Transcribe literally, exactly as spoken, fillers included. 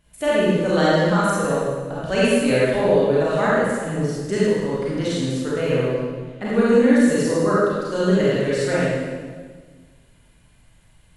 studied at the London Hospital, a place they are told where the hardest and most difficult conditions prevailed, and where the nurses were worked to the limit of their strength.